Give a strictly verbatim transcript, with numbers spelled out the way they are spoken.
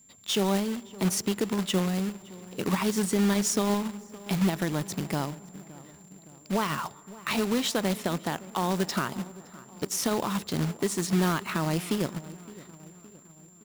Joy, unspeakable joy, it rises in my soul and never lets me go. Wow, I wish that I felt that all the time, but so often this is not how I feel.